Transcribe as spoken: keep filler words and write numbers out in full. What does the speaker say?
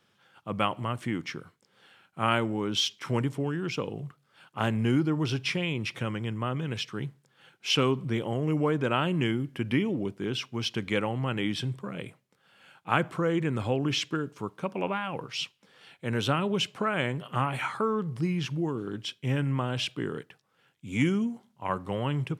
about my future. I was twenty-four years old. I knew there was a change coming in my ministry. So the only way that I knew to deal with this was to get on my knees and pray. I prayed in the Holy Spirit for a couple of hours. And as I was praying, I heard these words in my spirit. You are going to